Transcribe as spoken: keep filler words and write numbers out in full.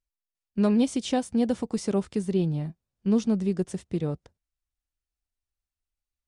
Но мне сейчас не до фокусировки зрения, нужно двигаться вперед.